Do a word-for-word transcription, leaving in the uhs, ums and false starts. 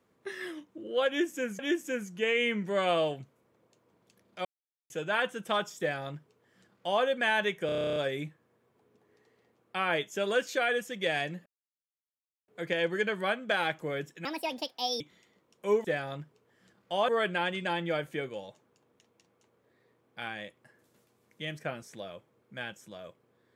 What is this? What is this game, bro? Oh, so that's a touchdown. Automatically. Alright, so let's try this again. Okay, we're gonna run backwards. And I'm gonna see if I can kick a over down. Over a ninety-nine yard field goal. Alright. Game's kind of slow. Mad slow.